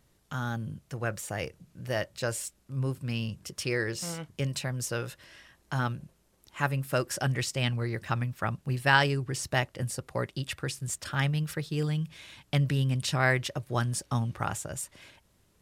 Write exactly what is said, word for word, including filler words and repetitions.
on the website that just moved me to tears mm. in terms of um, having folks understand where you're coming from. We value, respect, and support each person's timing for healing and being in charge of one's own process.